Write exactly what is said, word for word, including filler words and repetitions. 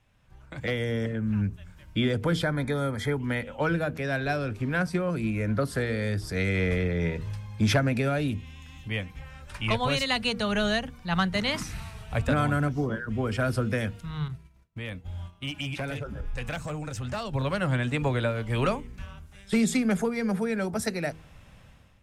Eh, y después ya me quedo, yo me, Olga queda al lado del gimnasio y entonces, eh, y ya me quedo ahí. Bien. ¿Y ¿Cómo después... viene la keto, brother? ¿La mantenés? Ahí está. No, no, no pude, no pude, ya la solté. Mm. Bien. ¿Y, y te, te trajo algún resultado, por lo menos, en el tiempo que, la, que duró? Sí, sí, me fue bien, me fue bien. Lo que pasa es que la,